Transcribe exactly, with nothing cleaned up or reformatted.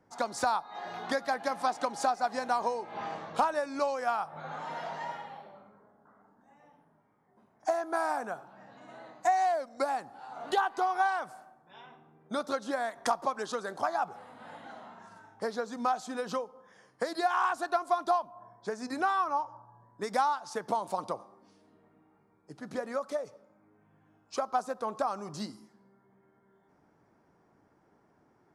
Comme ça. Que quelqu'un fasse comme ça, ça vient d'en haut. Alléluia. Amen. Amen. Garde ton rêve. Notre Dieu est capable de choses incroyables. Et Jésus marche sur les jours. Et il dit, ah, c'est un fantôme. Jésus dit, non, non. Les gars, ce n'est pas un fantôme. Et puis Pierre dit, ok. Tu as passé ton temps à nous dire